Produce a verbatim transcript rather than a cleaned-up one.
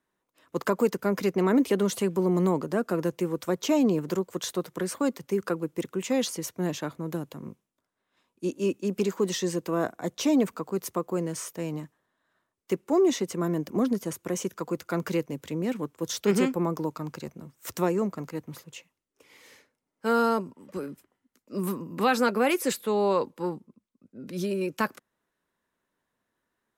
Вот какой-то конкретный момент, я думаю, что их было много, да, когда ты вот в отчаянии, вдруг вот что-то происходит, и ты как бы переключаешься и вспоминаешь, ах, ну да, там... И, и, и переходишь из этого отчаяния в какое-то спокойное состояние. Ты помнишь эти моменты? Можно тебя спросить какой-то конкретный пример? Вот, вот что угу. тебе помогло конкретно, в твоем конкретном случае? А, важно оговориться, что так